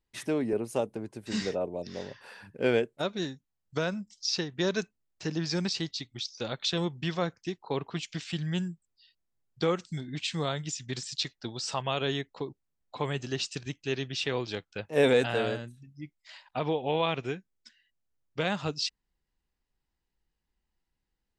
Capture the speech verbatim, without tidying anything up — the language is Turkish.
İşte o yarım saatte bütün filmleri armağanlama. Evet. Abi ben şey bir ara televizyona şey çıkmıştı. Akşamı bir vakti korkunç bir filmin dört mü üç mü hangisi birisi çıktı. Bu Samara'yı ko- komedileştirdikleri bir şey olacaktı. Ee, Evet, evet. abi o vardı. Ben ha-